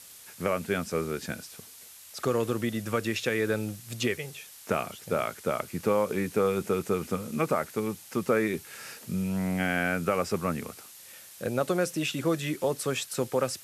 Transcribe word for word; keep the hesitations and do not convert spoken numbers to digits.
gwarantująca zwycięstwo. Skoro odrobili dwadzieścia jeden w dziewięć. Tak, tak, tak. I to, i to, to, to, to no tak, to tutaj mm, Dallas obroniło to. Natomiast jeśli chodzi o coś, co po raz